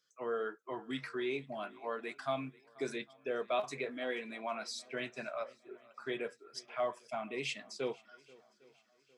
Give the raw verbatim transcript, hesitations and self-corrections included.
or or recreate one, or they come because they they're about to get married and they want to strengthen a create a powerful foundation. So